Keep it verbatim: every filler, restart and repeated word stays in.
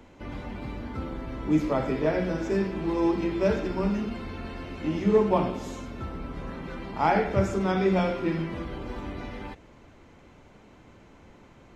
We strategized and said we'll invest the money in Euro bonds. I personally helped him